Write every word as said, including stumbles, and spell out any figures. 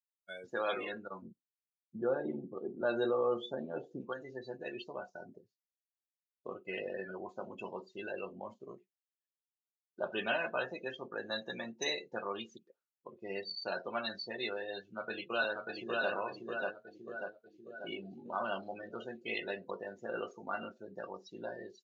Eh, Se va claro. viendo. Yo hay un las de los años cincuenta y sesenta he visto bastantes, porque me gusta mucho Godzilla y los monstruos. La primera me parece que es sorprendentemente terrorífica, porque es, se la toman en serio, es una película de, así de terror, así de tal, así de tal, y vamos, hay momentos en que la impotencia de los humanos frente a Godzilla es